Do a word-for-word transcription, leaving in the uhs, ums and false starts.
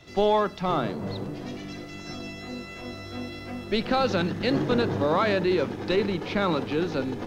four times. Because an infinite variety of daily challenges and